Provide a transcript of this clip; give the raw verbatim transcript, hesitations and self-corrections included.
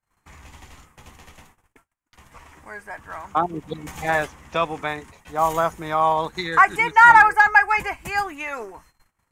Where's that drone? I'm getting past double bank. Y'all left me all here. I did not. I was on my way to heal you.